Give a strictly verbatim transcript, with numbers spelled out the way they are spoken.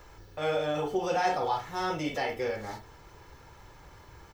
เออเออพูดก็ได้แต่ว่าห้ามดีใจเกินนะ